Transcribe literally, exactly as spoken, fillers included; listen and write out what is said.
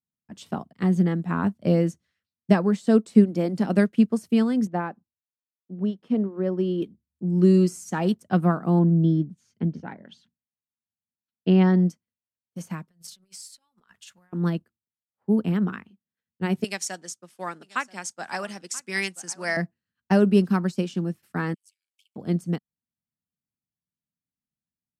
much felt as an empath is that we're so tuned into other people's feelings that we can really lose sight of our own needs and desires. And this happens to me so much where I'm like, who am I? And I think I've said this before on the podcast, but I would have experiences where I would be in conversation with friends, people intimate.